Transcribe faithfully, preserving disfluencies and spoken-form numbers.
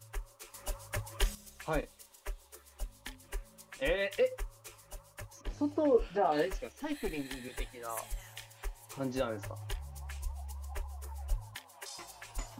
はい。えー、え、外、じゃああれですか、サイクリング的な感じなんですか？